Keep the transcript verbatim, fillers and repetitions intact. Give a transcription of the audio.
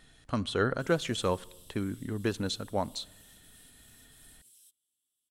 Come, sir, address yourself to your business at once.